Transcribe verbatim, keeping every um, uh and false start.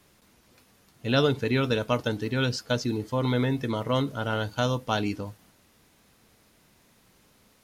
El lado inferior de la parte anterior es casi uniformemente marrón anaranjado pálido.